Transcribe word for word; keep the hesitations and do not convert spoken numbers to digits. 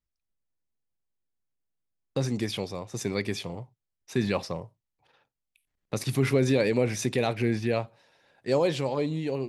Ça, c'est une question, ça. Ça, c'est une vraie question, hein. C'est dur, ça, hein. Parce qu'il faut choisir. Et moi, je sais quel arc je vais dire. Et en vrai, j'aurais eu,